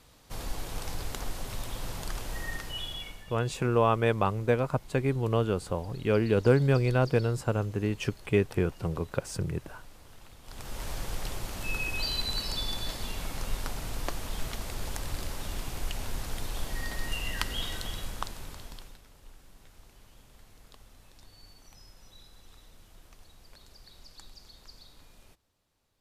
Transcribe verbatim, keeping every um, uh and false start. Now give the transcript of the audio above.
또한 실로암의 망대가 갑자기 무너져서 열여덟 명이나 되는 사람들이 죽게 되었던 것 같습니다.